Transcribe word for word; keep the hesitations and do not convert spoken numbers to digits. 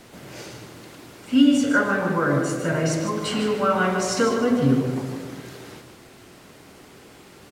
These are my words that I spoke to you while I was still with you.